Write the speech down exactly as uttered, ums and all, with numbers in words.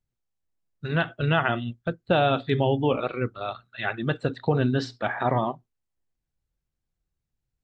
ن- نعم، حتى في موضوع الربا، يعني متى تكون النسبة حرام؟